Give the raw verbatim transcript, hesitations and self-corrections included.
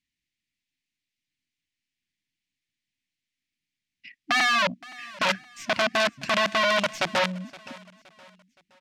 ああ、それが体の一番